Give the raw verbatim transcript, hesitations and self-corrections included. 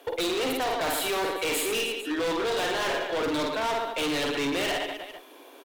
En esta ocasión, Smith logró ganar por nocaut en el primer